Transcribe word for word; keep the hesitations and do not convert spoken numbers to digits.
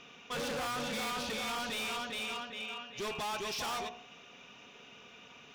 जो बादशाह